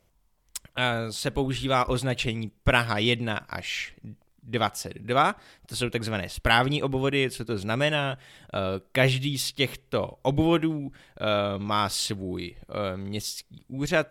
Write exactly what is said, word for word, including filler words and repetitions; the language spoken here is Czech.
se používá označení Praha jedna až dvacet dva, to jsou takzvané správní obvody. Co to znamená? Každý z těchto obvodů má svůj městský úřad,